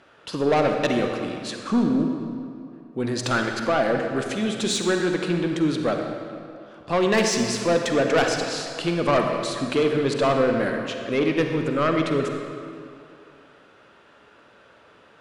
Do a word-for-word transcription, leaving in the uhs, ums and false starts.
to the lot of Eteocles, who, when his time expired, refused to surrender the kingdom to his brother. Polynices fled to Adrastus, king of Argos, who gave him his daughter in marriage, and aided him with an army to